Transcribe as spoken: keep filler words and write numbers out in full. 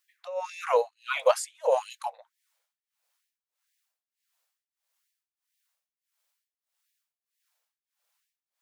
o algo así, o cómo?